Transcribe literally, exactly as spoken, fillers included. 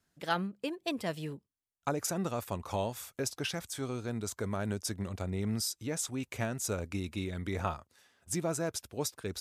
Gramm im Interview. Alexandra von Korff ist Geschäftsführerin des gemeinnützigen Unternehmens Yes We Cancer G GmbH. Sie war selbst Brustkrebs